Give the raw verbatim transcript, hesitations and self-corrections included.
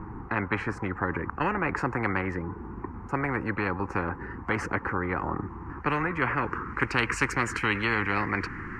ambitious new project. I want to make something amazing, something that you'll be able to base a career on. But I'll need your help. Could take six months to a year of development.